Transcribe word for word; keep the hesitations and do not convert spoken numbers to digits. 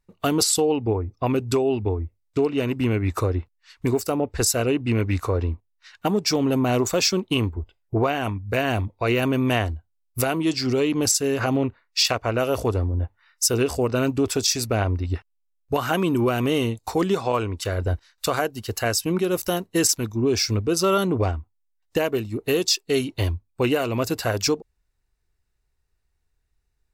I'm a soul boy, I'm a dole boy. دول یعنی بیمه بیکاری. میگفتم ما پسرای بیمه بیکاریم. اما جمله معروفشون این بود. wham bam I am a man. وم یه جورایی مثل همون شپلق خودمونه. صدای خوردن دو تا چیز به هم دیگه. با همین ومه کلی حال میکردن تا حدی که تصمیم گرفتن اسم گروهشون رو بذارن وم. دبلیو اچ ای ام با یه علامت تعجب.